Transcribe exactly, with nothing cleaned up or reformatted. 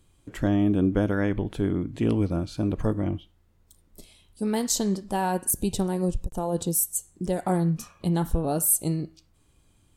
trained and better able to deal with us in the programs. You mentioned that speech and language pathologists, there aren't enough of us in